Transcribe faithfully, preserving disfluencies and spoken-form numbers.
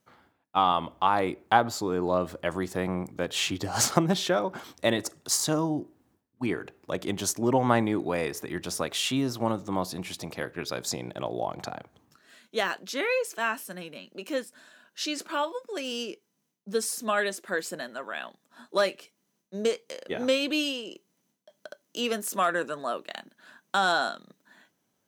Um, I absolutely love everything that she does on this show, and it's so weird, like in just little minute ways that you're just like, she is one of the most interesting characters I've seen in a long time. Yeah, Jerry's fascinating because she's probably the smartest person in the room. Like, mi- yeah. maybe even smarter than Logan. Um,